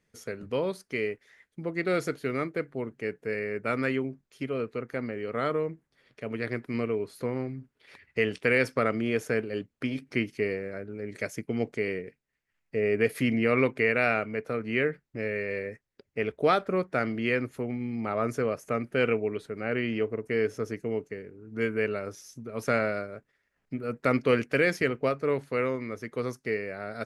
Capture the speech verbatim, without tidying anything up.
es el dos, que es un poquito decepcionante porque te dan ahí un giro de tuerca medio raro, que a mucha gente no le gustó. El tres para mí es el, el peak y que el, el que así como que eh, definió lo que era Metal Gear. Eh, el cuatro también fue un avance bastante revolucionario y yo creo que es así como que desde las, o sea, tanto el tres y el cuatro fueron así cosas que a-